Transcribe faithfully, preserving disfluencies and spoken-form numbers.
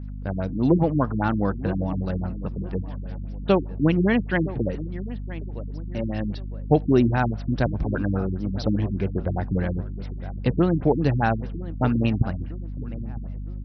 uh, a little bit more groundwork that I want to lay down something. So when you're in a strange place, and hopefully you have some type of partner, or you know, someone who can get your back or whatever, it's really important to have a main plan.